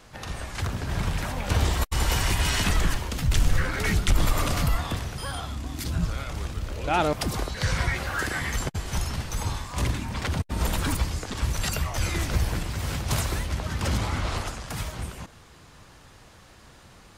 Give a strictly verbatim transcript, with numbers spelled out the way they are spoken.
Got him.